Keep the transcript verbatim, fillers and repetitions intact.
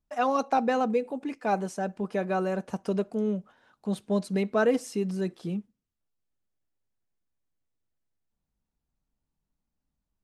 É uma tabela bem complicada, sabe? Porque a galera tá toda com, com os pontos bem parecidos aqui.